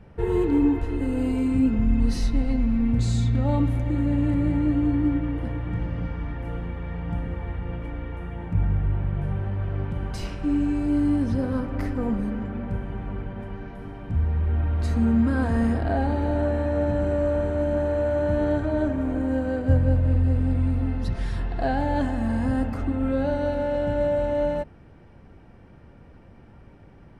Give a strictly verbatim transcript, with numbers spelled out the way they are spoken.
Tears are coming to my eyes. I cry.